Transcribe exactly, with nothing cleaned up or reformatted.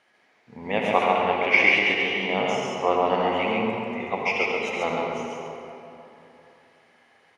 In mehrfacher Geschichte Chinas war Nanjing die Hauptstadt des Landes.